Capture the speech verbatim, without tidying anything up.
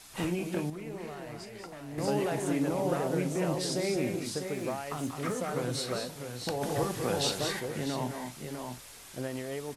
We need to realize and know, like we know that we've been saved on purpose, for purpose, you know, you know, and then you're able to